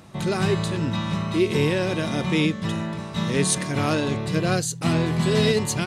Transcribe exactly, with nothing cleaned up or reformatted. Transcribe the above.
Gleiten, die Erde erbebte, es krallte das Alte ins